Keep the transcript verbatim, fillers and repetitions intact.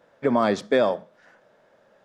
itemized bill.